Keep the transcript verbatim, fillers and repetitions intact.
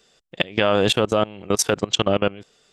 Egal, ich würde sagen, das fällt uns schon ein, wenn wir